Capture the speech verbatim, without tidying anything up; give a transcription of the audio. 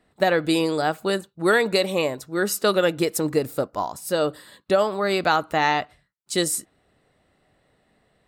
that are being left with, we're in good hands. We're still going to get some good football. So don't worry about that. Just